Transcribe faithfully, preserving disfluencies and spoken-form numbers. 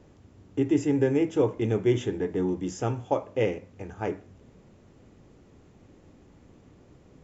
It is in the nature of innovation that there will be some hot air and hype